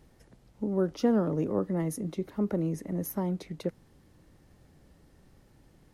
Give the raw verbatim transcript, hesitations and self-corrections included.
were generally organized into companies and assigned to different